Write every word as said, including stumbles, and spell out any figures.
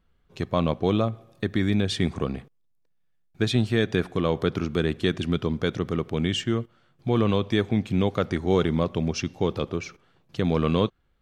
Και πάνω απ' όλα επειδή είναι σύγχρονη. Δεν συγχέεται εύκολα ο Πέτρος Μπερεκέτης με τον Πέτρο Πελοποννήσιο, μόλον ότι έχουν κοινό κατηγόρημα το μουσικότατος και μόλον ότι